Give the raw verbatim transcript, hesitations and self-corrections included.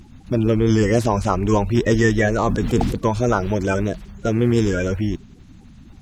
มันเราเหลือแค่สองสามดวงพี่ไอเยอะแยะเราเอาไปติดตัวข้างหลังหมดแล้วเนี่ยเราไม่มีเหลือแล้วพี่